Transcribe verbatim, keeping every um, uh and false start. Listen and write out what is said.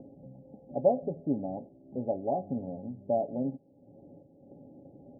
Above the shoe mount is a locking ring that links